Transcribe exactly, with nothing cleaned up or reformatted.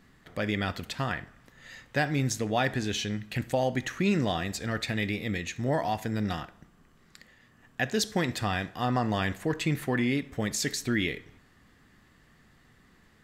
by the amount of time. That means the Y position can fall between lines in our ten eighty image more often than not. At this point in time, I'm on line fourteen forty-eight point six three eight.